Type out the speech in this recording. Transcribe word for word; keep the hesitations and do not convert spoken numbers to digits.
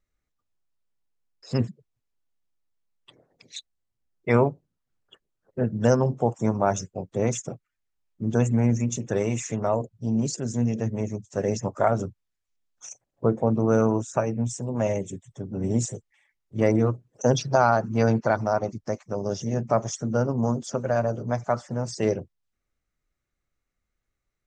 Eu, dando um pouquinho mais de contexto, em dois mil e vinte e três, final, iníciozinho de dois mil e vinte e três, no caso, foi quando eu saí do ensino médio, de tudo isso. E aí, eu, antes da, de eu entrar na área de tecnologia, eu estava estudando muito sobre a área do mercado financeiro.